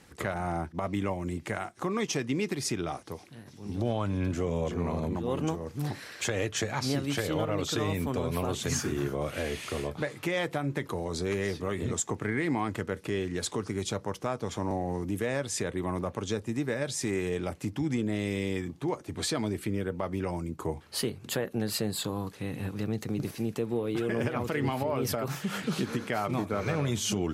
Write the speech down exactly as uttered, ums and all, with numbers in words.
babilonica. Con noi c'è Dimitri Sillato. Eh, buongiorno. Buongiorno. Buongiorno. C'è, c'è, ah sì, c'è, ora lo sento, non lo sentivo, eccolo. Beh, che è tante cose, sì. Poi lo scopriremo anche perché gli ascolti che ci ha portato sono diversi, arrivano da progetti diversi e l'attitudine tua, ti possiamo definire babilonico? Sì, cioè nel senso che ovviamente mi definite voi, io non è la prima volta che ti capita. No, non è un insulto.